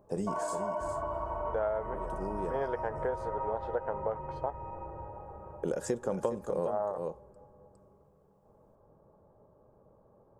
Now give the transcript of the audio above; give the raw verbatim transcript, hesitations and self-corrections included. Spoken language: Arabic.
تاريخ. ده مين, مين اللي كان كاسب الماتش ده؟ كان بنك صح؟ الاخير كان بنك. اه اه